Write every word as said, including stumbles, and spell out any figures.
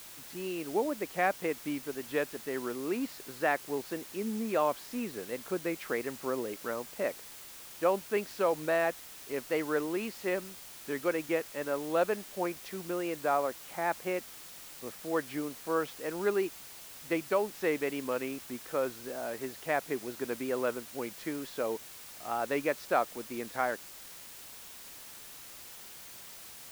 Dean, what would the cap hit be for the Jets if they release Zach Wilson in the offseason? And could they trade him for a late-round pick? Don't think so, Matt. If they release him, they're going to get an eleven point two million dollars cap hit before June first. And really, they don't save any money because uh, his cap hit was going to be eleven point two. So uh, they get stuck with the entire